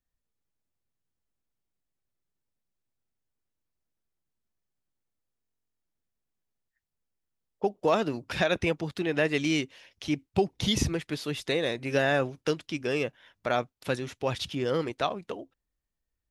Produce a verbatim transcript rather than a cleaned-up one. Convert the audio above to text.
Concordo, o cara tem a oportunidade ali que pouquíssimas pessoas têm, né? De ganhar o tanto que ganha pra fazer o esporte que ama e tal. Então,